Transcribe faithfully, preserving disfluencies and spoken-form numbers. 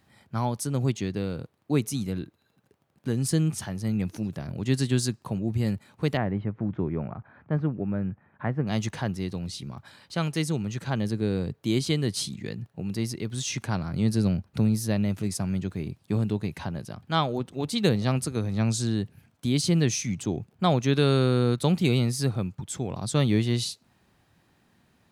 然后真的会觉得为自己的人生产生一点负担。我觉得这就是恐怖片会带来的一些副作用啦。但是我们还是很爱去看这些东西嘛。像这次我们去看的这个《碟仙的起源》，我们这一次也不是去看啦，因为这种东西是在 Netflix 上面就可以有很多可以看的这样。那我我记得很像这个很像是碟仙的续作，那我觉得总体而言是很不错啦，虽然有一些